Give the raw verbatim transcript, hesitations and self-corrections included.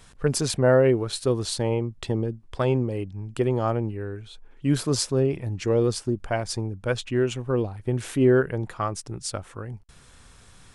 Princess Mary was still the same timid, plain maiden, getting on in years, uselessly and joylessly passing the best years of her life in fear and constant suffering.